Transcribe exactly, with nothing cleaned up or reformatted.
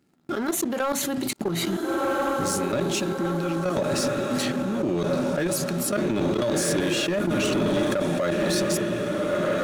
Она собиралась выпить кофе. Значит, не дождалась. Ну вот, а я специально убрал совещание, чтобы ей компанию составить.